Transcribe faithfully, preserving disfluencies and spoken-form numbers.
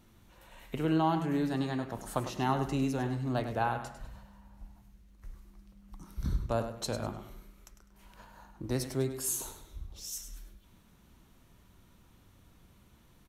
It will not reduce any kind of functionalities or anything like that. But uh, these tricks